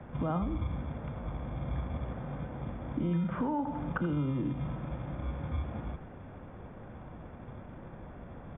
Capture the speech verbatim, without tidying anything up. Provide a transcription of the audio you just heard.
Well, il faut que